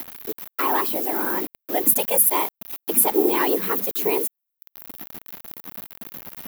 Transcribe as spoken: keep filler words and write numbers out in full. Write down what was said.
Eyelashes are on. Lipstick is set. Except now you have to transfer